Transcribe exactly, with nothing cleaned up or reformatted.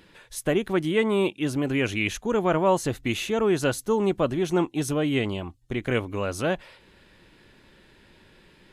Старик в одеянии из медвежьей шкуры ворвался в пещеру и застыл неподвижным изваянием, прикрыв глаза